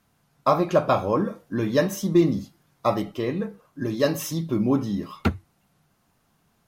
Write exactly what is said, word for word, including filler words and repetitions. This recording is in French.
Avec la parole, le yansi bénit ; avec elle, le yansi peut maudire.